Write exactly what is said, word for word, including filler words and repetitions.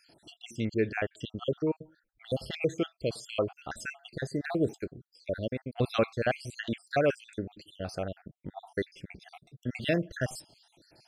کیسینجر در تیم‌ها رو داخل شد تا سالها اصلا کسی نگفته بود. همین مذاکره‌اش ضعیف‌تر از چیزی بود که مثلا ما فکر می‌کردیم. میگن پس